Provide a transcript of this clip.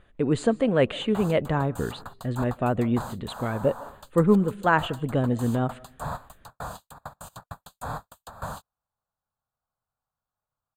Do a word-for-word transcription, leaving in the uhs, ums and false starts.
It was something like shooting at divers, as my father used to describe it, for whom the flash of the gun is enough.